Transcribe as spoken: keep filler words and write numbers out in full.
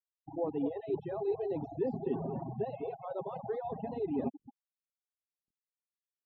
before the N H L even existed. They are the Montreal Canadiens.